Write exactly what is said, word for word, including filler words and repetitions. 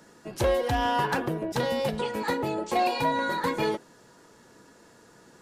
amince ya amince kin amince ya amince